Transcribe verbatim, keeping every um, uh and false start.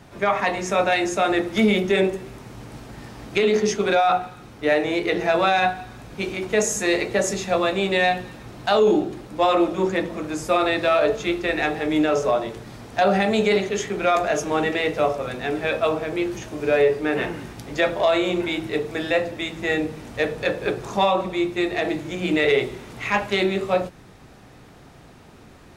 في حديثات إنسان بجهتن قال لي خش كبرى يعني الهواء كس كسش هوانينه أو بارودوخ كردستان دا تشيتن أم همينا زاني أو همي قال لي خش كبرى بأزمان ما يتاخذن أم أو همي خش كبرى يتمنى جاب آين بيت بملت بيتن بخاك بيتن أم تجيهنا إيه حقي ويخاك